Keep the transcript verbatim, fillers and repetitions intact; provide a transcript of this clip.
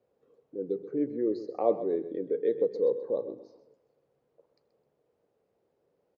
than the previous outbreak in the Equator province.